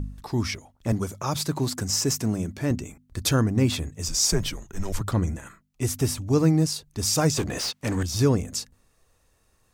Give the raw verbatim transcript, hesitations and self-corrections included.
crucial. And with obstacles consistently impending, determination is essential in overcoming them. It's this willingness, decisiveness, and resilience